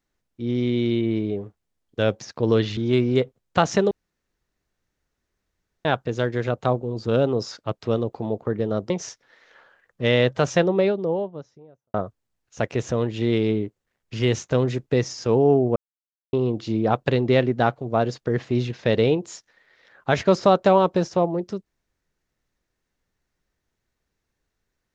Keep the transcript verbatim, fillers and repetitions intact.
e da psicologia e tá sendo, é, apesar de eu já estar há alguns anos atuando como coordenador, é, tá sendo meio novo assim, essa, essa questão de gestão de pessoas, assim, de aprender a lidar com vários perfis diferentes. Acho que eu sou até uma pessoa muito